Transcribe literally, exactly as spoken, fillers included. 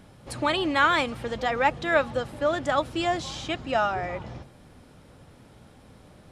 twenty-nine for the director of the Philadelphia Shipyard.